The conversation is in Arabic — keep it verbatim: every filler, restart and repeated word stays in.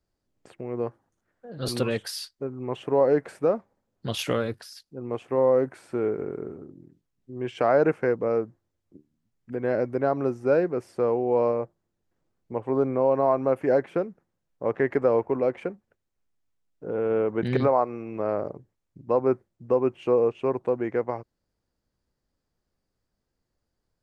اسمه ايه ده؟ مستر المش... اكس. المشروع اكس ده. مشروع اكس. المشروع اكس آه، مش عارف هيبقى الدنيا الدنيا عاملة ازاي، بس هو المفروض ان هو نوعا ما في اكشن. هو كده كده هو كله اكشن. آه، بيتكلم امم. عن آه، ضابط ضابط ش- شرطة بيكافح